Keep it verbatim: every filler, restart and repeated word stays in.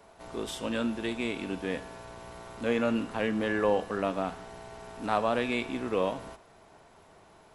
그 소년들에게 이르되 너희는 갈멜로 올라가 나발에게 이르러